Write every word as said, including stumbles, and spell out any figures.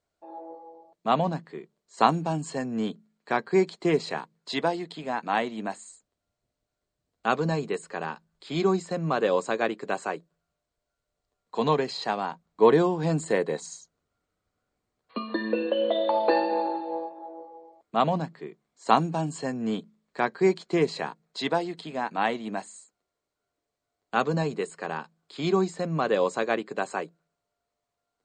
まもなくさんばん線に各駅停車千葉行きが参ります。危ないですから黄色い線までお下がりください。この列車はご両編成です。まもなくさんばん線に各駅停車千葉行きが参ります。危ないですから黄色い線までお下がりください。